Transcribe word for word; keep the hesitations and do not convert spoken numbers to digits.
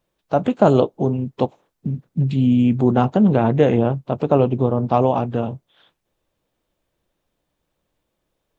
Tapi kalau untuk di Bunaken nggak ada ya, tapi kalau di Gorontalo ada.